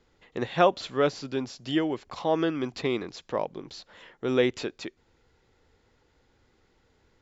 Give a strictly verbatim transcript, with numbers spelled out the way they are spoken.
and helps residents deal with common maintenance problems related to